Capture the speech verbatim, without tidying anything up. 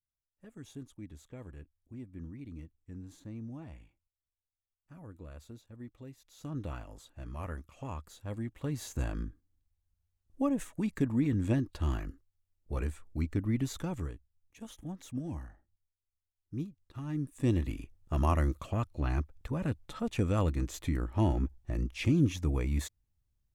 Ever since we discovered it, we have been reading it in the same way. Hourglasses have replaced sundials, and modern clocks have replaced them. What if we could reinvent time? What if we could rediscover it just once more? Meet Timefinity, a modern clock lamp to add a touch of elegance to your home and change the way you